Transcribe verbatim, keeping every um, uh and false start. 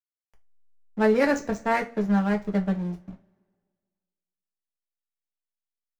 Валера спасает познавателя болезни.